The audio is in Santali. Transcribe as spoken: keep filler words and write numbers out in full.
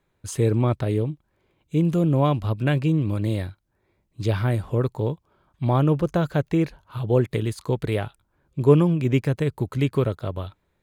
ᱥᱮᱨᱢᱟ ᱛᱟᱭᱚᱢ, ᱤᱧ ᱫᱚ ᱱᱚᱣᱟ ᱵᱷᱟᱵᱱᱟᱜᱮᱧ ᱢᱚᱱᱮᱭᱟ ᱡᱟᱦᱟᱸᱭ ᱦᱚᱲ ᱠᱚ ᱢᱟᱱᱚᱵᱚᱛᱟ ᱠᱷᱟᱹᱛᱤᱨ ᱦᱟᱵᱚᱞ ᱴᱮᱞᱤᱥᱠᱳᱯ ᱨᱮᱭᱟᱜ ᱜᱚᱱᱚᱝ ᱤᱫᱤᱠᱟᱛᱮ ᱠᱩᱠᱞᱤ ᱠᱚ ᱨᱟᱠᱟᱵᱟ ᱾